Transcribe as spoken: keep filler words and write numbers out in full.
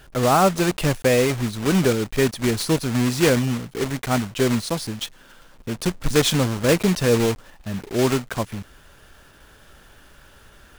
arrived at a cafe whose window appeared to be a sort of museum of every kind of German sausage. They took possession of a vacant table and ordered coffee.